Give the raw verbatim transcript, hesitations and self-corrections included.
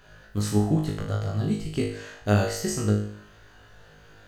на слуху, типа дата-аналитики, естественно,